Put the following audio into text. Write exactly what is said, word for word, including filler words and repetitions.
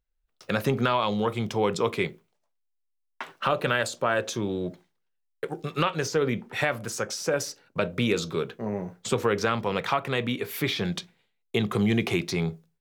And I think now I'm working towards, okay, how can I aspire to not necessarily have the success, but be as good? Mm. So for example, I'm like, how can I be efficient in communicating